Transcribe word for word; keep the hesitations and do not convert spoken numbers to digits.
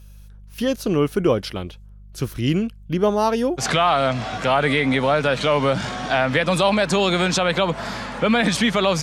vier zu null für Deutschland. Zufrieden, lieber Mario? Ist klar, äh, gerade gegen Gibraltar. Ich glaube, äh, wir hätten uns auch mehr Tore gewünscht, aber ich glaube, wenn man den Spielverlauf